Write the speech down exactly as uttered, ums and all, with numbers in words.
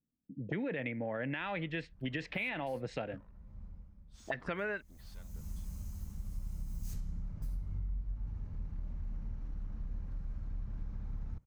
do it anymore. And now he just he just can all of a sudden. And some of the